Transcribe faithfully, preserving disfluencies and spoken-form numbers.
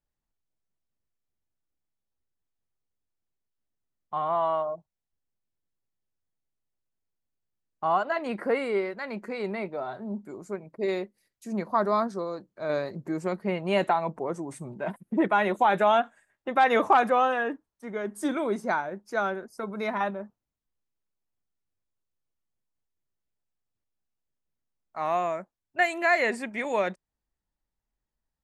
哦哦，那你可以，那你可以那个，你比如说，你可以，就是你化妆的时候，呃，比如说可以你也当个博主什么的，你把你化妆，你把你化妆的这个记录一下，这样说不定还能。哦，那应该也是比我